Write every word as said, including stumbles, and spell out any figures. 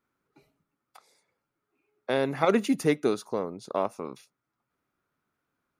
And how did you take those clones off of?